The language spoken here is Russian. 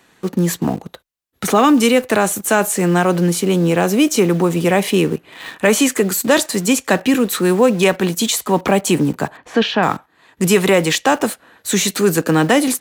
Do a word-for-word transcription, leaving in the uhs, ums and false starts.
не смогут. По словам директора Ассоциации народонаселения и развития Любови Ерофеевой, российское государство здесь копирует своего геополитического противника – США, где в ряде штатов существует законодательство,